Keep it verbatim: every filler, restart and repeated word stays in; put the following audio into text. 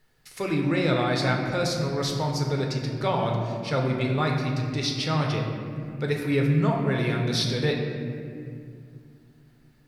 fully realise our personal responsibility to God shall we be likely to discharge it. But if we have not really understood it,